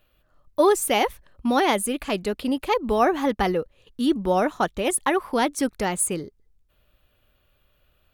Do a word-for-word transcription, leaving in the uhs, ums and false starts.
অ' chef, মই আজিৰ খাদ্যখিনি খাই বৰ ভাল পালোঁ। ই বৰ সতেজ আৰু সোৱাদযুক্ত আছিল।